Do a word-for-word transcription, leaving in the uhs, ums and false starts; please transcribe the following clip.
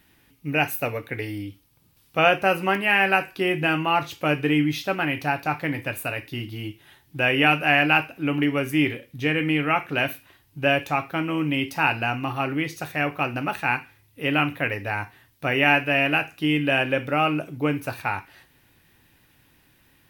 مرسته وکړي. په تازمانیا ایالت کې د مارچ په درې ویشتمه نیټه ټاکنې ترسره کیږي. د یاد ایالت لومړي وزیر جیرمی راکلف د ټاکنو نیټه له مهالویش څخه یو کال دمخه اعلان کړې ده. په یاد ایالت کې له لیبرال ګوند څخه